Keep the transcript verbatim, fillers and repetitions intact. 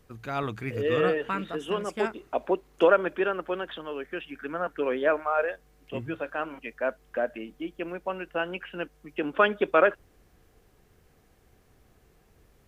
Άλλο Κρήτη ε, τώρα. Στη σεζόν, από, από, τώρα με πήραν από ένα ξενοδοχείο, συγκεκριμένα από το Royal Mare, το mm. οποίο θα κάνουν και κά, κάτι εκεί και μου είπαν ότι θα ανοίξουν και μου φάνηκε παράξενο.